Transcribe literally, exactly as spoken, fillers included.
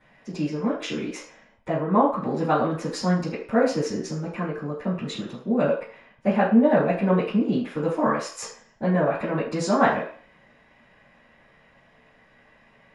cities and luxuries, their remarkable development of scientific processes and mechanical accomplishment of work, they had no economic need for the forests, and no economic desire.